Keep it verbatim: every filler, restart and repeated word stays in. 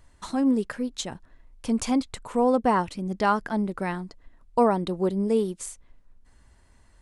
a homely creature, content to crawl about in the dark underground or under wooden leaves.